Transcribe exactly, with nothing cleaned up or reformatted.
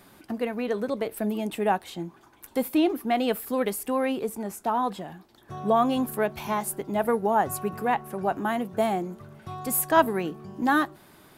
I'm going to read a little bit from the introduction. The theme of many of Florida's story is nostalgia, longing for a past that never was, regret for what might have been, discovery, not